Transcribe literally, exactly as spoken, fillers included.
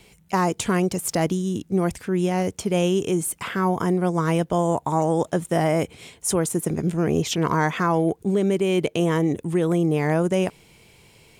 uh, trying to study North Korea today is how unreliable all of the sources of information are, how limited and really narrow they are.